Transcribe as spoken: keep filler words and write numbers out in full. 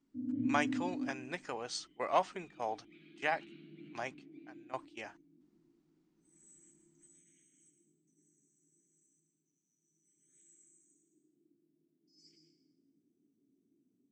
Michael and Nicholas were often called Jack, Mike, and Nokia.